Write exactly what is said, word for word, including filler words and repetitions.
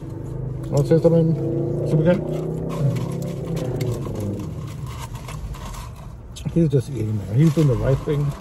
Want to say something, Super Guy? He's just eating, man. He's doing the right thing.